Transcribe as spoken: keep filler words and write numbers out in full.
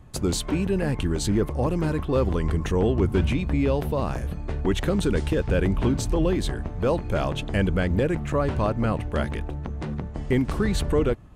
The speed and accuracy of automatic leveling control with the G P L five, which comes in a kit that includes the laser, belt pouch, and magnetic tripod mount bracket. Increase product